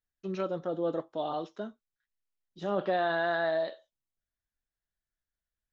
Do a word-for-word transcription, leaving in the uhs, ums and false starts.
raggiunge la temperatura troppo alta. Diciamo che